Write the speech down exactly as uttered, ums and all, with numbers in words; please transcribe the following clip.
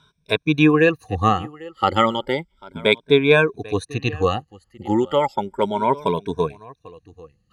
Epidural ফোঁহা সাধাৰণতে বেক্টেৰিয়াৰ উপস্থিতিত হোৱা গুৰুতৰ সংক্ৰমণৰ ফলতো হয়।